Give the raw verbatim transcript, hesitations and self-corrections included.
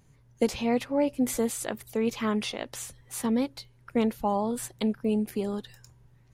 The territory consists of three townships: Summit, Grand Falls, and Greenfield.